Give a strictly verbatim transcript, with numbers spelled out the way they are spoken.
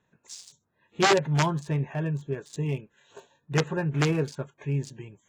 Here at Mount Saint Helens, we are seeing different layers of trees being